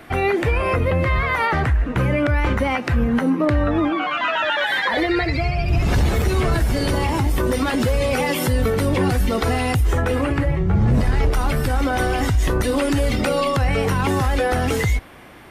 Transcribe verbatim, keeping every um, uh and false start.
Getting right back in the mood. I live my day as if it was the last. Live my day as if there was no past. Doing it night all summer. Doing it the way I wanna.